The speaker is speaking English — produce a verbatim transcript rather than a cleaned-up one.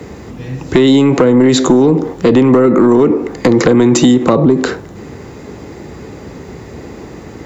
Peiying Primary School, Edinburgh Road, and Clementi Public.